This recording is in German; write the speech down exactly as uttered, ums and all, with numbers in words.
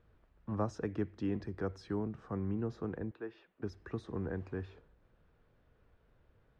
Was ergibt die Integration von minus unendlich bis plus unendlich?